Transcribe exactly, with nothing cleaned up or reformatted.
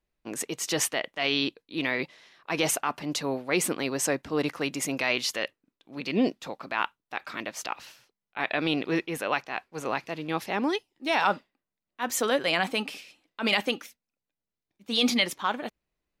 It's just that they, you know, I guess up until recently were so politically disengaged that we didn't talk about that kind of stuff. I, I mean, is it like that? Was it like that in your family? Yeah, absolutely. And I think, I mean, I think the internet is part of it.